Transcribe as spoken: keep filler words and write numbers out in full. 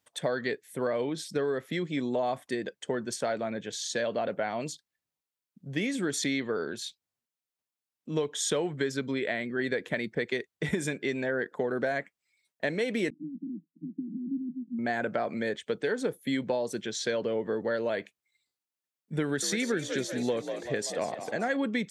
target throws. There were a few he lofted toward the sideline that just sailed out of bounds. These receivers look so visibly angry that Kenny Pickett isn't in there at quarterback. And maybe it's mad about Mitch, but there's a few balls that just sailed over where like the receivers, the receivers just look pissed off. And I would be